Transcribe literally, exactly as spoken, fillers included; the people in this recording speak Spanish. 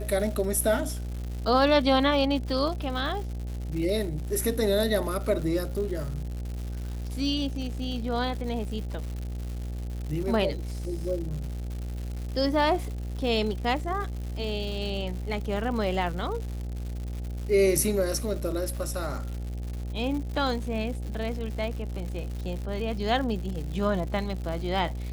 Karen, ¿cómo estás? Hola, Jonah, bien, ¿y tú? ¿Qué más? Bien, es que tenía una llamada perdida tuya. Sí, sí, sí, Jonah, te necesito. Dime, Bueno, pues, muy bueno. tú sabes que mi casa eh, la quiero remodelar, ¿no? Eh, sí, me habías comentado la vez pasada. Entonces, resulta de que pensé, ¿quién podría ayudarme? Y dije, Jonathan me puede ayudar.